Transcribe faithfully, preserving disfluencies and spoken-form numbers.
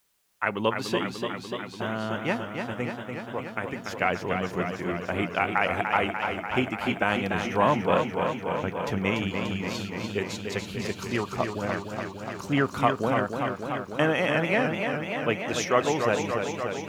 I would love to see. Uh, yeah, yeah, I think. I think, look, I think the sky's the limit for him, dude. I hate. I, I, I, I hate to keep banging his drum, but like to me, he's it's, it's a he's a clear cut winner, clear cut winner. And and again, like the struggles that he's